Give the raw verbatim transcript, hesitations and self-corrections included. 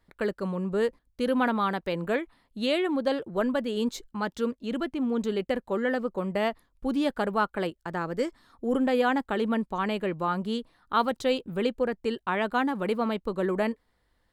நாட்களுக்கு முன்பு திருமணமான பெண்கள் ஏழு முதல் ஒன்பது இன்ச் மற்றும் இருபத்தி மூன்று லிட்டர் கொள்ளளவு கொண்ட புதிய கர்வாக்களை அதாவது உருண்டையான களிமண் பானைகள் வாங்கி, அவற்றை வெளிப்புறத்தில் அழகான வடிவமைப்புகளுடன்